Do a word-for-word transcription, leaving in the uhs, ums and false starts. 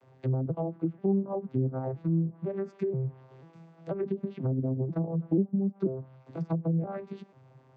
wenn man drauf gesprungen auf die Reifen der S G. Damit ich nicht mal wieder runter und hoch musste, das hat bei mir eigentlich